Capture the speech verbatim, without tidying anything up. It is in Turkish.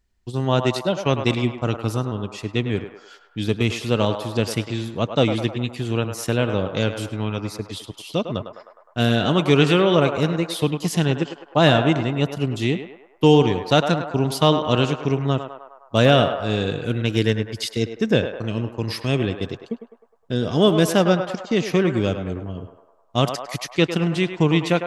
Uzun vadeciler şu an deli gibi para kazanmıyor, ona bir şey demiyorum. yüzde beş yüzler, altı yüzler, sekiz yüz, hatta yüzde bin iki yüz vuran hisseler de var. Eğer düzgün oynadıysa BIST otuzdan da. Ee, ama göreceli olarak endeks son iki senedir bayağı bildiğin yatırımcıyı doğuruyor. Zaten kurumsal aracı kurumlar bayağı e, önüne geleni biçte etti de hani onu konuşmaya bile gerek yok. Ee, ama mesela ben Türkiye'ye şöyle güvenmiyorum abi. Artık küçük yatırımcıyı koruyacak